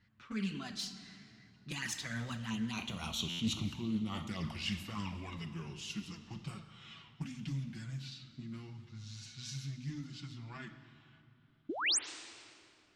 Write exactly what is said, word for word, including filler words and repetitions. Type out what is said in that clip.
pretty much gassed her and whatnot and knocked her out. So she's completely knocked out because she found one of the girls. She was like, what the, what are you doing, Dennis? You know, this, this isn't you, this isn't right.